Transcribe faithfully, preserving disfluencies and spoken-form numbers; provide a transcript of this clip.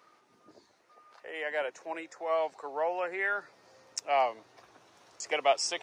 Hey, I got a twenty twelve Corolla here. Um, it's got about six